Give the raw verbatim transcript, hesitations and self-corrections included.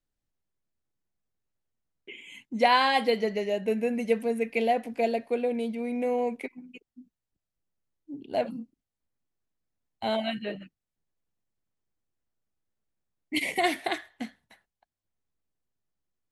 Ya, ya, ya, ya, ya te entendí. Yo pensé que en la época de la colonia, y yo, uy, no, que la... Ah, ya, ya.